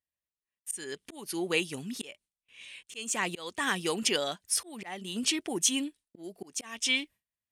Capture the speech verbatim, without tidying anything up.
此不足为勇也。天下有大勇者，猝然临之不惊，五谷加之，